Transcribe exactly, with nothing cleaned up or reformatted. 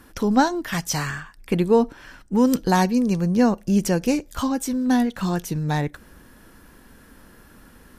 도망가자. 그리고 문라빈님은요. 이적의 거짓말 거짓말.